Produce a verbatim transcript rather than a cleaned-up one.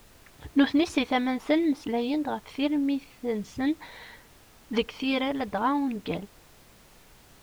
Nutni si tama-nsen mmeslayen-d ɣef tirmit-nsen deg tira ladɣa ungal.